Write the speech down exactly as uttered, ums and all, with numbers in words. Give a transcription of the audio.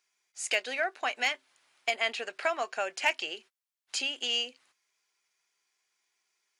Schedule your appointment and enter the promo code TECHIE, T E